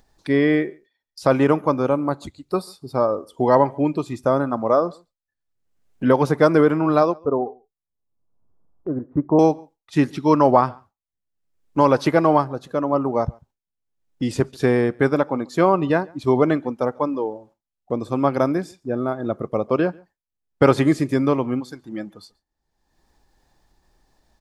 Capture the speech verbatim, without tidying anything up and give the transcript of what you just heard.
que salieron cuando eran más chiquitos, o sea, jugaban juntos y estaban enamorados, y luego se quedan de ver en un lado, pero el chico, si el chico no va, no, la chica no va, la chica no va al lugar, y se, se pierde la conexión y ya, y se vuelven a encontrar cuando, cuando son más grandes, ya en la, en la preparatoria, pero siguen sintiendo los mismos sentimientos.